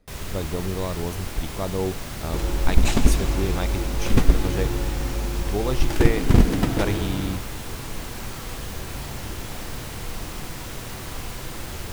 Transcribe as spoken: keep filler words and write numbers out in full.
veľmi veľa rôznych príkladov, aj keď vysvetľujem, aj keď učím, pretože dôležité pri